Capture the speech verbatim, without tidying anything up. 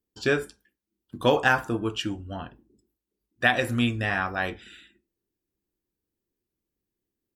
just go after what you want. That is me now. Like,